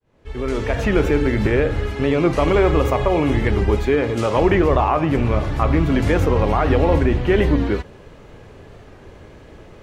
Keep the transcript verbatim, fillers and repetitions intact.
இவர்கள் கட்சியில் சேர்ந்துக்கிட்டு இன்னைக்கு வந்து தமிழகத்தில் சட்டம் ஒழுங்கு கெட்டு போச்சு, இல்லை ரவுடிகளோட ஆதிக்கம் அப்படின்னு சொல்லி பேசுறதெல்லாம் எவ்வளோ பெரிய கேலி கூத்து.